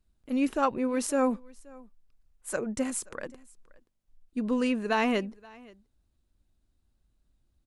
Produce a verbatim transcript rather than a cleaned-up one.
And you thought we were so, so desperate. You believed that I had